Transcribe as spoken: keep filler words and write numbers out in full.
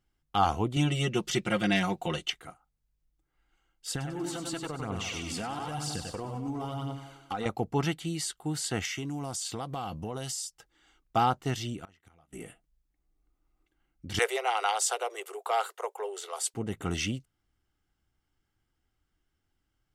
a hodil je do připraveného kolečka. Sehnul jsem se pro další, záda se prohnula a jako po řetízku se šinula slabá bolest páteří až k hlavě. Dřevěná násada mi v rukách proklouzla spodek lží